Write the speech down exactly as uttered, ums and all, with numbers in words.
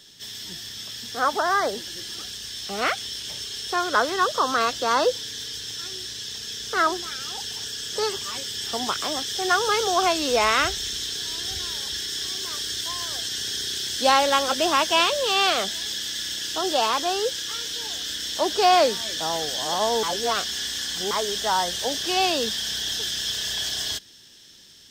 Ngọc ơi. Hả? Sao đậu với nón còn mạc vậy? Không. Cái... Không phải hả? Cái nón mới mua hay gì vậy? Giờ là Ngọc đi thả cá nha. Con dạ đi. Ok. Trời ơi. Tại vậy trời. Ok.